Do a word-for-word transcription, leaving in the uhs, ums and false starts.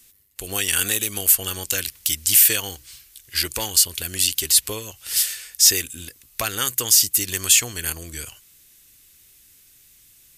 Pour moi, il y a un élément fondamental qui est différent, je pense, entre la musique et le sport. C'est pas l'intensité de l'émotion, mais la longueur.